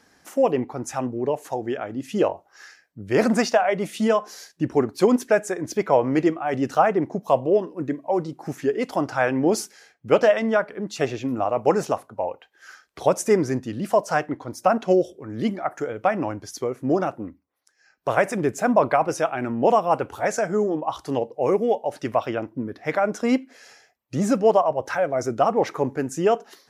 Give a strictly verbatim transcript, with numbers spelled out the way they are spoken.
vor dem Konzernbruder V W I D vier. Während sich der I D vier die Produktionsplätze in Zwickau mit dem I D drei, dem Cupra Born und dem Audi Q vier e-tron teilen muss, wird der Enyaq im tschechischen Mladá Boleslav gebaut. Trotzdem sind die Lieferzeiten konstant hoch und liegen aktuell bei neun bis zwölf Monaten. Bereits im Dezember gab es ja eine moderate Preiserhöhung um achthundert Euro auf die Varianten mit Heckantrieb. Diese wurde aber teilweise dadurch kompensiert,